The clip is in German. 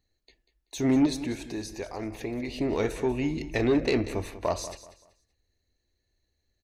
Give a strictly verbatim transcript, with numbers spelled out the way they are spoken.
Zumindest dürfte es der anfänglichen Euphorie einen Dämpfer verpasst